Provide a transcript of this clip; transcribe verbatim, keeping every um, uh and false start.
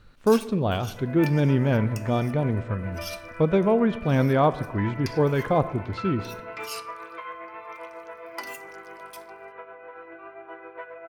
First and last, a good many men have gone gunning for me, but they've always planned the obsequies before they caught the deceased.